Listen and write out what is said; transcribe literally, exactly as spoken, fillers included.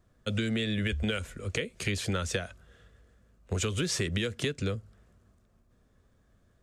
en deux mille huit neuf, là, OK? Crise financière. Aujourd'hui, c'est BioKit, là.